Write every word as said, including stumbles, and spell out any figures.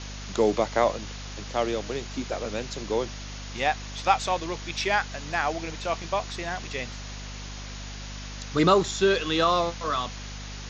go back out and, and carry on winning, keep that momentum going. Yeah, so that's all the rugby chat, and now we're going to be talking boxing, aren't we, James? We most certainly are, Rob.